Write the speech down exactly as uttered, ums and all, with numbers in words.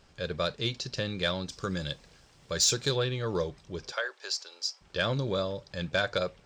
at about eight to ten gallons per minute by circulating a rope with tire pistons down the well and back up